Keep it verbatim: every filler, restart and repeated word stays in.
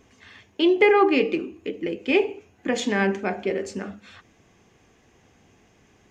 Interrogative એટલે કે પ્રશ્નાર્થ વાક્ય રચના.